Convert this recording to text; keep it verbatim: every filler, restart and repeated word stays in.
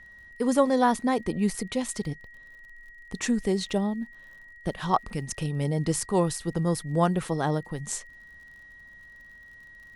It was only last night that you suggested it. The truth is, John, that Hopkins came in and discoursed with the most wonderful eloquence.